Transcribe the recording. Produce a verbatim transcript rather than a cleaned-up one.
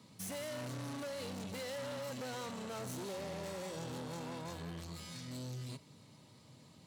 Всем моим бедам назло.